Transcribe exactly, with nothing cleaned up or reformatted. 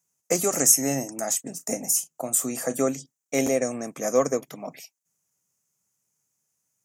Ellos residen en Nashville, Tennessee, con su hija Jolie. Él era un empleador de automóvil.